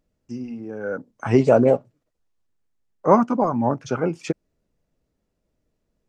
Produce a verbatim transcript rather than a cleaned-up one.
دي آه، هيجي عليها. اه طبعا، ما هو انت شغال في